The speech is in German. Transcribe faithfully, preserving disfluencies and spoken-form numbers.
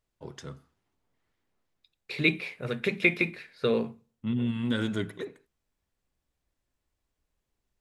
Laute. Klick, also klick, klick, klick, so. Mm, da sind so